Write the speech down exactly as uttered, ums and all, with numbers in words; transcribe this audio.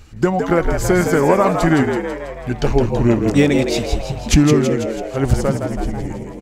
démocratie sincère war a am ci réew ñu taxawal kuréel yéen a ngi ci ci loolu Khalifa Sall ngi ci liggéey